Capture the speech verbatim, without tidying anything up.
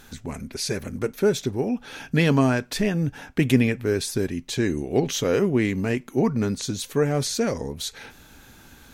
one to seven. But first of all, Nehemiah ten, beginning at verse thirty-two. Also we make ordinances for ourselves.